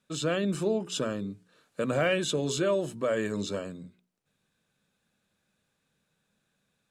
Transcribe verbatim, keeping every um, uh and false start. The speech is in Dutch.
zijn volk zijn en hij zal zelf bij hen zijn.